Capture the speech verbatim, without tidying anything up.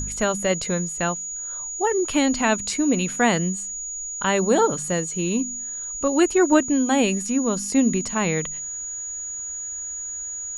Foxtail said to himself, "One can't have too many friends." "I will," says he, "but with your wooden legs you will soon be tired."